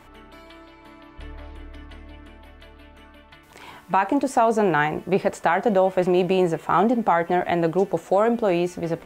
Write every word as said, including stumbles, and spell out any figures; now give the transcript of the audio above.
Back in two thousand nine, we had started off as me being the founding partner and a group of four employees with a